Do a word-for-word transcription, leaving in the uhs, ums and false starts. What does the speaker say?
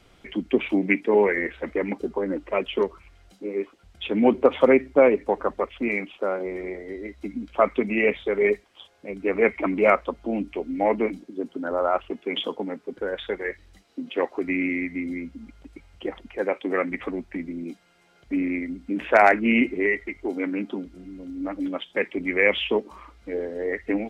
tutto subito, e sappiamo che poi nel calcio eh, c'è molta fretta e poca pazienza, e il fatto di essere eh, di aver cambiato appunto modo, ad esempio nella Lazio penso come potrà essere il gioco di, di, che, ha, che ha dato grandi frutti di, di Inzaghi, e, e ovviamente un, un, un aspetto diverso eh, e un,